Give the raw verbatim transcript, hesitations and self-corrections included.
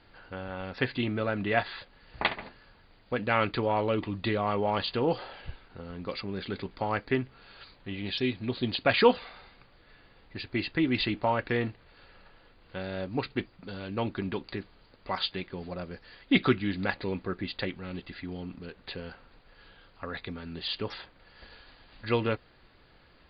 uh, fifteen mil M D F. Went down to our local D I Y store and got some of this little piping. As you can see, nothing special, just a piece of P V C piping. Uh, must be uh, non-conductive plastic or whatever. You could use metal and put a piece of tape around it if you want, but uh, I recommend this stuff. Drilled a